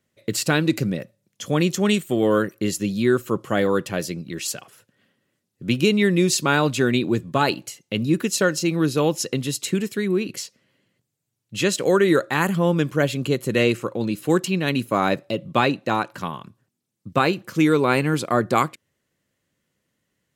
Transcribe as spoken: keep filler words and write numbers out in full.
It's time to commit. twenty twenty-four is the year for prioritizing yourself. Begin your new smile journey with Byte, and you could start seeing results in just two to three weeks. Just order your at-home impression kit today for only fourteen ninety-five at byte dot com. Byte clear liners are doctor